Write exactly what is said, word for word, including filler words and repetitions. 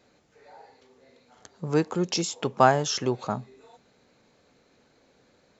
выключись тупая шлюха